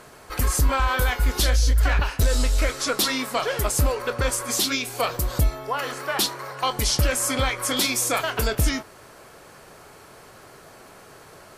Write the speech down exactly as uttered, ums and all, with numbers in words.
You smile like a Cheshire cat, let me catch a breather. I smoke the bestest leafer. Why is that? I'll be stressing like Talisa in a two